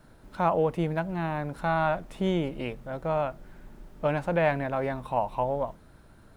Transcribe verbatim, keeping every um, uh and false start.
ค่า โอ ที พนักงานค่าที่อีกแล้วก็เออนักแสดงเนี่ยเรายังขอเขาแบบ